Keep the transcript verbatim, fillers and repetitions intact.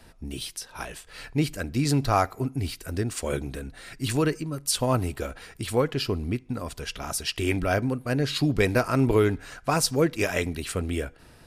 Nichts half, nicht an diesem Tag und nicht an den folgenden. Ich wurde immer zorniger, ich wollte schon mitten auf der Straße stehen bleiben und meine Schuhbänder anbrüllen. »Was wollt ihr eigentlich von mir?«